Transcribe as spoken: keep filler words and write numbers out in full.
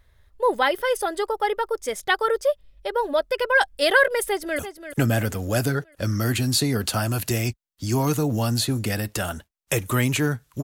ମୁଁ ୱାଇଫାଇ ସଂଯୋଗ କରିବାକୁ ଚେଷ୍ଟା କରୁଛି ଏବଂ ମୋତେ କେବଳ ଏରର୍ ମେସେଜ୍ ମିଳୁଛି। No matter the weather, emergency or time of day, you're the ones who get it done. At Grainger